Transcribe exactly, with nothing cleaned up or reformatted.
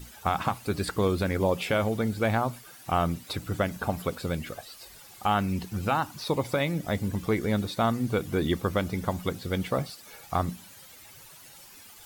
uh, have to disclose any large shareholdings they have um, to prevent conflicts of interest. And that sort of thing, I can completely understand that, that you're preventing conflicts of interest. Um,